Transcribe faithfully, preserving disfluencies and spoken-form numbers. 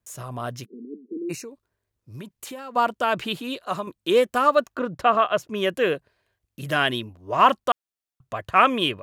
सामाजिकमाध्यमेषु मिथ्यावार्ताभिः अहं एतावत् क्रुद्धः अस्मि यत् इदानीं वार्ताः न पठाम्येव।